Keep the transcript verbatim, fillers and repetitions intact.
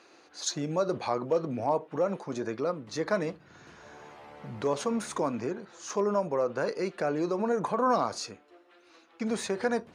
শ্রীমদ্ ভাগবত মহাপুরাণ খুঁজে দেখলাম, যেখানে দশম স্কন্ধের ষোলো নম্বর অধ্যায় এই কালীয় দমনের ঘটনা আছে, কিন্তু সেখানে